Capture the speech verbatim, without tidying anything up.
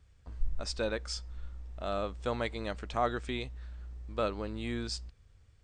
aesthetics of filmmaking and photography, but when used